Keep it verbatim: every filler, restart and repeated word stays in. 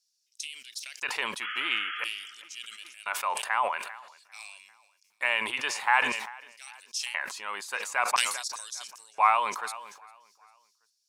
Teams expected him to be a legitimate N F L talent, and he just hadn't had a chance. You know, he sat, sat by Carson for a while, and Chris